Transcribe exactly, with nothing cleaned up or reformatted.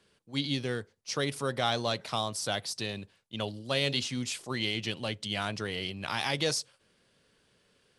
we either trade for a guy like Colin Sexton, you know, land a huge free agent like DeAndre Ayton. I, I guess